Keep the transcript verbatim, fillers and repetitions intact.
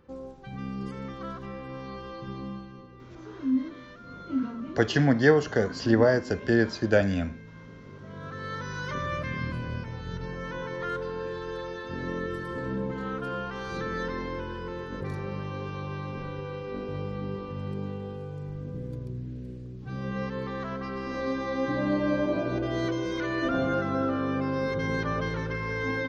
Почему девушка сливается перед свиданием?